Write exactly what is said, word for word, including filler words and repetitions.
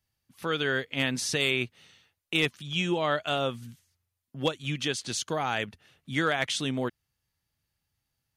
further and say, if you are of what you just described, you're actually more